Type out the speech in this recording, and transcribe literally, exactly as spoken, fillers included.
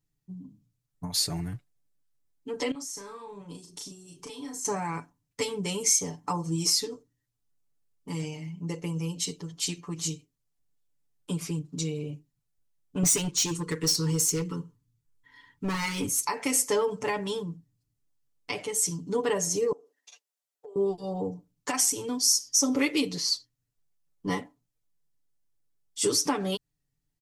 Noção, né? Não tem noção e que tem essa tendência ao vício, é, independente do tipo de, enfim, de incentivo que a pessoa receba. Mas a questão, para mim, é que, assim, no Brasil, os cassinos são proibidos, né? Justamente.